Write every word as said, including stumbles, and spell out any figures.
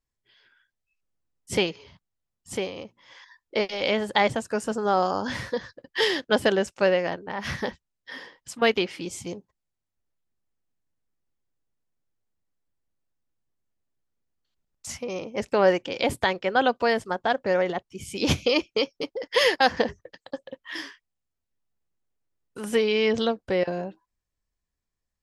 Sí, sí. Eh, es- a esas cosas no, no se les puede ganar. Es muy difícil. Sí, es como de que es tanque, no lo puedes matar, pero él a ti sí. Sí, es lo peor.